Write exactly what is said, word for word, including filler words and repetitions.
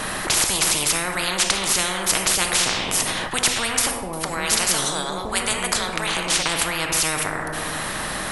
Species are arranged in zones and sections, which brings the forest as a whole within the comprehension of every observer.